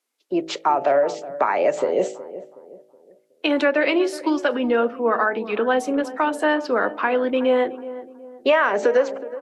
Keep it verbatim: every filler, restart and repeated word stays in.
each other's biases. And are there any schools that we know of who are already utilizing this process, who are piloting it? Yeah, so this